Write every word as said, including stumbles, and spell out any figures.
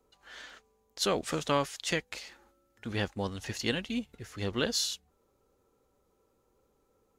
So first off, check, do we have more than fifty energy? If we have less,